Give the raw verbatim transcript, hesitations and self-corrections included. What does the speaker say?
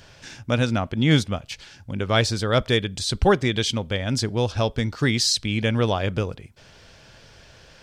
but has not been used much. When devices are updated to support the additional bands, it will help increase speed and reliability.